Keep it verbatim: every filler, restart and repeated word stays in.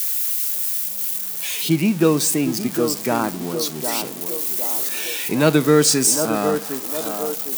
He did those things because God was with him. In other verses, uh,